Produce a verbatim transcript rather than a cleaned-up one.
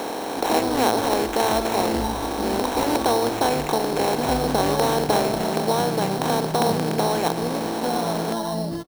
東日係加強唔知道西貢嘅清水灣第二灣泳灘多唔多人？